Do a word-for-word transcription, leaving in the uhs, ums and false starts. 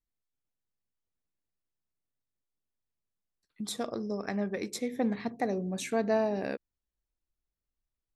ان شاء الله. انا بقيت شايفة ان حتى لو المشروع ده